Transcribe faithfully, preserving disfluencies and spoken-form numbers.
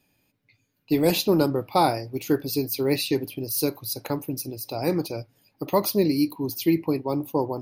The irrational number π, which represents the ratio between a circle's circumference and its diameter, approximately equals three point one four one